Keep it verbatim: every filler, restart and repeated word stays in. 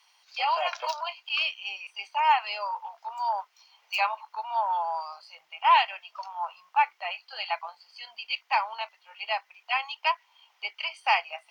Y ahora, Exacto. ¿cómo es que eh, se sabe o, o cómo, digamos, cómo se enteraron y cómo impacta esto de la concesión directa a una petrolera británica de tres áreas?